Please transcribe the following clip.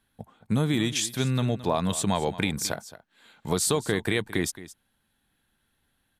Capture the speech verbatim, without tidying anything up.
но величественному плану самого принца. Высокая крепкость